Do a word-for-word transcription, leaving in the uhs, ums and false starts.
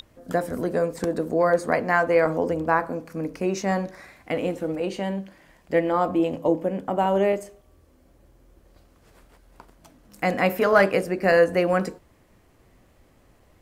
definitely going through a divorce. Right now they are holding back on communication and information. They're not being open about it. And I feel like it's because they want to